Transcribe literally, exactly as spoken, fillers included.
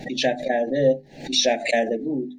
پیشرفت کرده پیشرفت کرده بود